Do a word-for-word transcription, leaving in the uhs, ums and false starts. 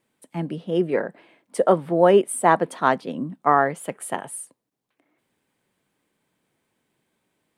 and behavior to avoid sabotaging our success.